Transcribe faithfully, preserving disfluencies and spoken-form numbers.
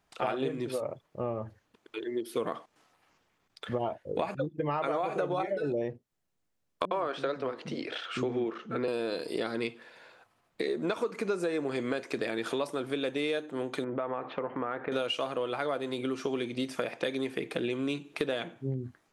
علمني علمني بس. بقى اه. علمني بسرعة. بقى واحدة اشتغلت معاه على بقى فترة واحدة كبيرة بواحدة. ولا ايه؟ اه اشتغلت معاه كتير شهور انا يعني. بناخد كده زي مهمات كده يعني، خلصنا الفيلا ديت ممكن بقى ما عادش اروح معاه كده شهر ولا حاجة، بعدين يجي له شغل جديد فيحتاجني فيكلمني كده يعني. مم.